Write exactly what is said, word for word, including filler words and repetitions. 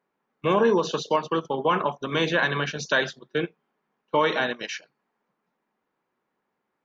Mori was responsible for one of the major animation styles within toei animation.